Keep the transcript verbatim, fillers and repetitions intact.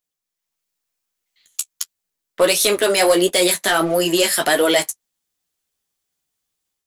Por ejemplo, mi abuelita ya estaba muy vieja, paró la